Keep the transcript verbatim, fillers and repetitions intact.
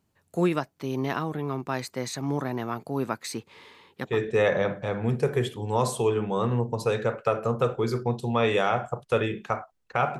Kuivattiin ne auringonpaisteessa murenevan kuivaksi ja Porque é, é, é muita questão. O nosso olho humano não consegue captar tanta coisa quanto uma I A captaria, cap,